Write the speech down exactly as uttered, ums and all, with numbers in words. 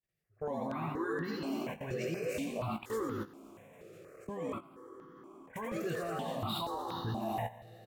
Property with truth. Truth. Truth is unsolved.